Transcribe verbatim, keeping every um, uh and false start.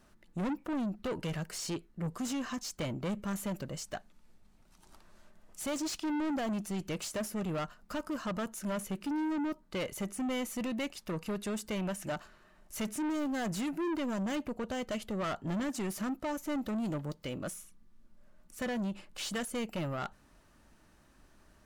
よんポイント下落し ろくじゅうはちてんゼロパーセント でした。政治資金問題について岸田総理は各派閥が責任を持って説明するべきと強調していますが、説明が十分ではないと答えた人は ななじゅうさんパーセント に上っています。さらに岸田政権は